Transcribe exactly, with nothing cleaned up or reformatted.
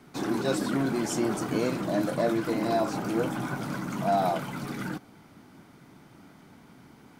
So we just threw these seeds in and everything else here. Uh,